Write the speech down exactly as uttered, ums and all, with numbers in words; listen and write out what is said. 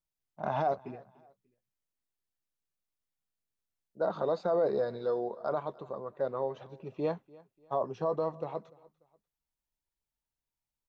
هقفل يعني. ده خلاص هبقى يعني، لو انا حاطه في مكان هو مش حاططني فيها، ه- مش هقدر افضل حاطه.